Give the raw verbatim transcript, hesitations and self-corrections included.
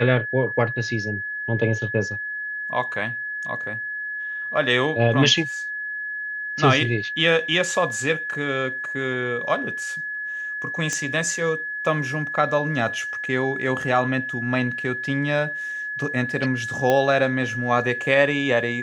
calhar com a quarta season, não tenho a certeza. Ok, ok. Olha, eu, Ah, mas pronto. sim, sim, Não, sim, i- diz. ia, ia só dizer que, que olha-te, por coincidência eu- estamos um bocado alinhados, porque eu, eu realmente o main que eu tinha do- em termos de role era mesmo o A D Carry, era